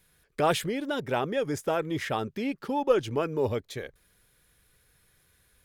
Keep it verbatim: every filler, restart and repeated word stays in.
કાશ્મીરના ગ્રામ્ય વિસ્તારની શાંતિ ખૂબ જ મનમોહક છે.